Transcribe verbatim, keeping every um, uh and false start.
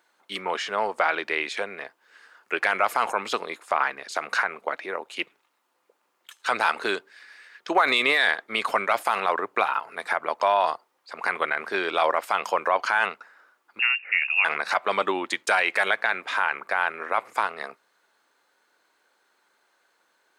emotional validation เนี่ยหรือการรับฟังความรู้สึกของอีกฝ่ายเนี่ยสำคัญกว่าที่เราคิดคำถามคือทุกวันนี้เนี่ยมีคนรับฟังเราหรือเปล่านะครับแล้วก็สำคัญกว่านั้นคือเรารับฟังคนรอบข้างนะครับเรามาดูจิตใจกันและกันผ่านการรับฟังอย่าง